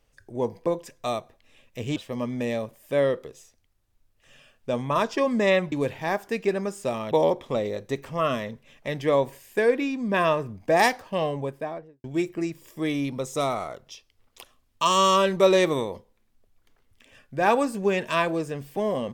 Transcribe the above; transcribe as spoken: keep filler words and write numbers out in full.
were booked up, and he was from a male therapist. The Macho Man would have to get a massage. Ball player declined and drove thirty miles back home without his weekly free massage. Unbelievable. That was when I was informed